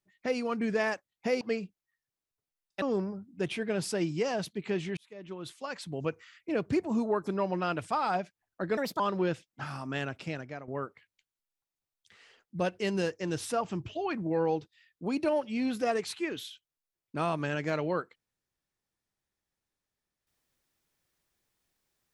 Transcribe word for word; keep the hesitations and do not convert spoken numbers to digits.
Hey, you want to do that? Hey, me. Assume that you're going to say yes because your schedule is flexible. But, you know, people who work the normal nine to five are going to respond with, oh man, I can't, I got to work. But in the, in the self-employed world, we don't use that excuse. No, man, I got to work.